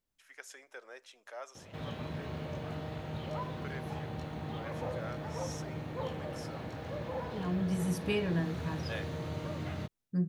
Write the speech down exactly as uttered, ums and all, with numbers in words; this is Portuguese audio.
fica sem internet em casa, assim, lá pra ver. Preview. Vai ficar sem conexão. É um desespero, né, no caso. É. Uhum.